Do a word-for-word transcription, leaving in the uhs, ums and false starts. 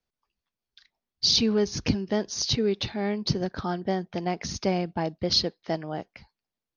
She was convinced to return to the convent the next day by Bishop Fenwick.